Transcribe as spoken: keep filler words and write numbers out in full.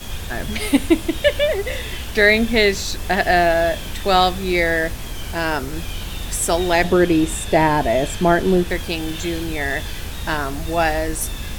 during his uh, twelve-year um, celebrity status, Martin Luther King Junior Um, was